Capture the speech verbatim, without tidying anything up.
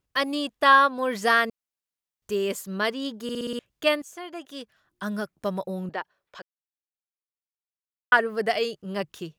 Anita ꯃꯨꯔꯖꯥꯅꯤ test ꯃꯔꯤꯒꯤ ꯀꯦꯟꯁꯔꯗꯒꯤ ꯑꯉꯛꯄ ꯃꯑꯣꯡꯗ ꯐꯒꯠꯂꯛꯄ ꯇꯥꯔꯨꯕꯗ ꯑꯩ ꯉꯛꯈꯤ꯫